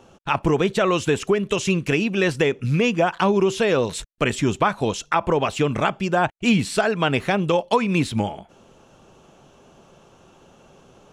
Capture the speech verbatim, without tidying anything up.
Aprovecha los descuentos increíbles de Mega AutoSales. Precios bajos, aprobación rápida y sal manejando hoy mismo.